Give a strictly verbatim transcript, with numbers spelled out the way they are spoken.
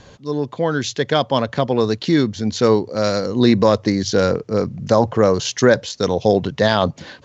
little corners stick up on a couple of the cubes, and so uh, Lee bought these uh, uh, Velcro strips that'll hold it down.